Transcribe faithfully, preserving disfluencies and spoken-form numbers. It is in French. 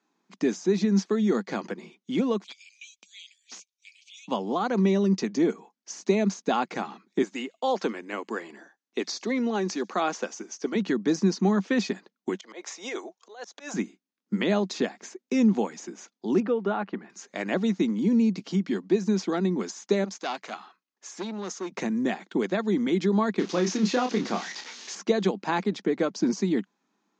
Decisions for your company. You look for no-brainers. And if you have a lot of mailing to do, Stamps dot com is the ultimate no-brainer. It streamlines your processes to make your business more efficient, which makes you less busy. Mail checks, invoices, legal documents, and everything you need to keep your business running with Stamps dot com. Seamlessly connect with every major marketplace and shopping cart. Schedule package pickups and see your